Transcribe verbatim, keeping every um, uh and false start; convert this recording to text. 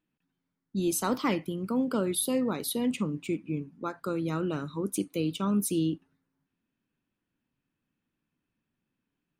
而手提電工具須為雙重絕緣或具有良好接地裝置